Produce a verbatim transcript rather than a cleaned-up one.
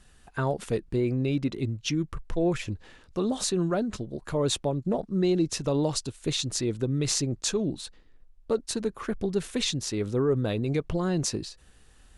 outfit being needed in due proportion, the loss in rental will correspond not merely to the lost efficiency of the missing tools, but to the crippled efficiency of the remaining appliances.